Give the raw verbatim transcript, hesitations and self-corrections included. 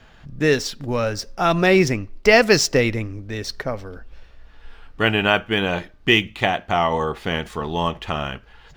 This was amazing. Devastating, this cover. Brendan, I've been a big Cat Power fan for a long time.